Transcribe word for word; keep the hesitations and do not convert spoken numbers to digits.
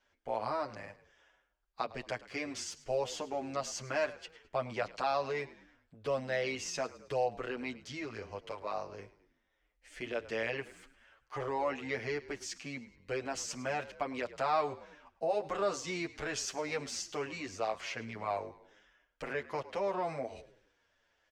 погане, аби таким способом на смерть пам'ятали, до неїся добрими діли готовали. Філядельф, кроль єгипетський, би на смерть пам'ятав, образ її при своєм столі завше мівав, при которому